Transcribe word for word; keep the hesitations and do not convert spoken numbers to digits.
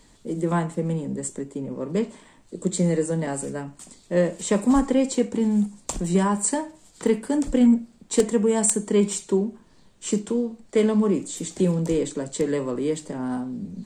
E Divine Feminin, despre tine vorbești, cu cine rezonează, da. Și acum trece prin viață, trecând prin ce trebuia să treci tu și tu te-ai lămurit și știi unde ești, la ce level ești a